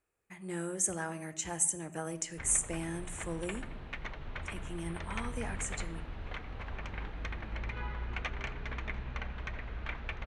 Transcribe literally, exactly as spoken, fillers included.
Our nose, allowing our chest and our belly to expand fully, taking in all the oxygen we